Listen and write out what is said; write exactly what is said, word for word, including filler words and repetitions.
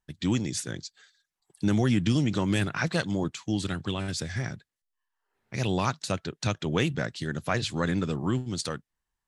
like doing these things. And the more you do them, you go, man, I've got more tools than I realized I had. I got a lot tucked, tucked away back here. And if I just run into the room and start